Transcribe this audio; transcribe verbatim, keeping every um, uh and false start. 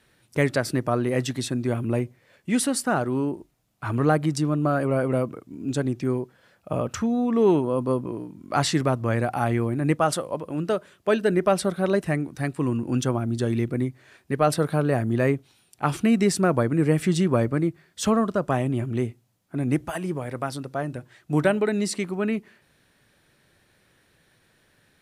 क्यारिटास नेपालले एजुकेसन दियो हामीलाई। यो संस्थाहरू हाम्रो लागि जीवनमा एउटा एउटा हुन्छ नि त्यो ठुलो अब आशीर्वाद भएर आयो होइन। नेपाल अब हुन त पहिले त नेपाल सरकारलाई थ्याङ्क थ्याङ्कफुल हुनु हुन्छौँ हामी जहिले पनि। नेपाल सरकारले हामीलाई आफ्नै देशमा भए पनि रेफ्युजी भए पनि सराउन त पायो नि हामीले होइन, नेपाली भएर बाँच्नु त पायो नि त। भुटानबाट निस्केको पनि